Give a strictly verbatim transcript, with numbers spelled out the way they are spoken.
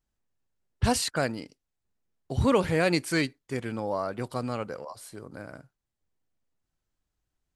確かに、お風呂部屋についてるのは旅館ならではですよね。